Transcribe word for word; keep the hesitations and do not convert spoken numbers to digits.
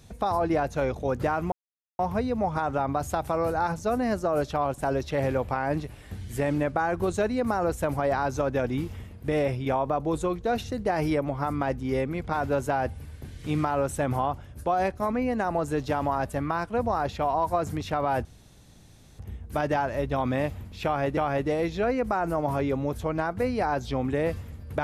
فعالیت‌های خود در ماه‌های محرم و صفرالاحزان هزار و چهارصد و چهل و پنج ضمن برگزاری مراسم‌های عزاداری به احیا و بزرگداشت دهی محمدیه می‌پردازد. این مراسم‌ها با اقامه نماز جماعت مغرب و عشا آغاز می‌شود و در ادامه شاهد اجرای برنامه‌های متنوعی از جمله